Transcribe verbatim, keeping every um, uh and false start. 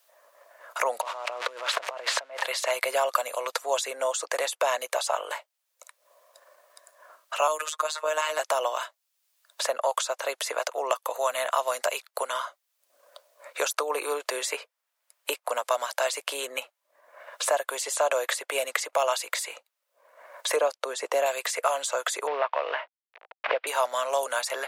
Runko haarautui vasta parissa metrissä eikä jalkani ollut vuosiin noussut edes pääni tasalle. Raudus kasvoi lähellä taloa. Sen oksat ripsivät ullakkohuoneen avointa ikkunaa. Jos tuuli yltyisi, ikkuna pamahtaisi kiinni, särkyisi sadoiksi pieniksi palasiksi, sirottuisi teräviksi ansoiksi ullakolle ja pihamaan lounaiselle